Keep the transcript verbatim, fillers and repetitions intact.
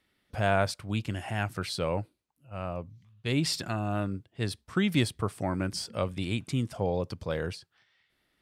past week and a half or so, uh, based on his previous performance of the eighteenth hole at the Players.